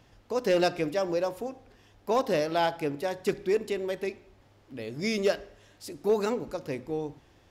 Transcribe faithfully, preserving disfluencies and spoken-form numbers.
Có thể là kiểm tra mười lăm phút, có thể là kiểm tra trực tuyến trên máy tính để ghi nhận sự cố gắng của các thầy cô.